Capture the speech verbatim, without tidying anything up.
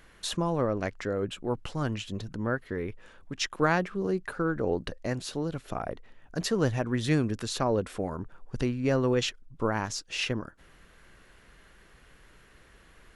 Smaller electrodes were plunged into the mercury, which gradually curdled and solidified until it had resumed the solid form with a yellowish brass shimmer.